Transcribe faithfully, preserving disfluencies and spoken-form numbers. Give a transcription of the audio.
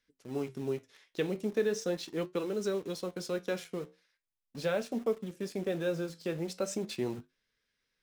Muito, muito. Que é muito interessante. Eu, pelo menos, eu, eu sou uma pessoa que acho... Já acho um pouco difícil entender, às vezes, o que a gente tá sentindo.